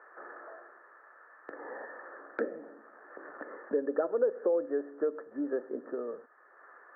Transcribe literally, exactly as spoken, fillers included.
Then the governor's soldiers took Jesus into